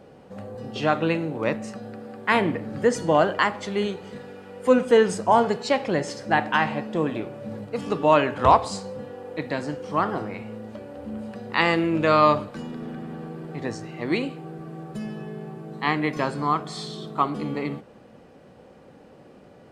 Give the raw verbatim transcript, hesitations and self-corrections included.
juggling with, and this ball actually fulfills all the checklists that I had told you. If the ball drops, it doesn't run away, and uh, it is heavy, and it does not come in the